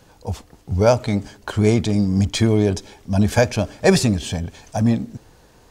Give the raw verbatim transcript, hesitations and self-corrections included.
of working, creating, materials, manufacture, everything is changed. I mean,